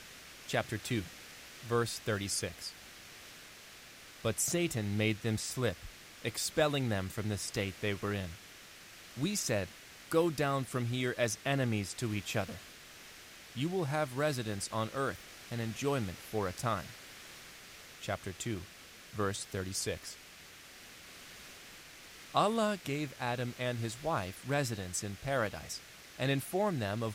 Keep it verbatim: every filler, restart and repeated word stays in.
chapter two, verse thirty-six. But Satan made them slip, expelling them from the state they were in. We said, "Go down from here as enemies to each other. You will have residence on earth and enjoyment for a time." Chapter two, verse thirty-six. Allah gave Adam and his wife residence in paradise and informed them of